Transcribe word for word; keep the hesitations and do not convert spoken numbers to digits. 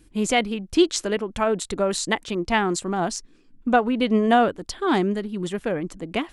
He said he'd teach the little toads to go snatching towns from us, but we didn't know at the time that he was referring to the gaff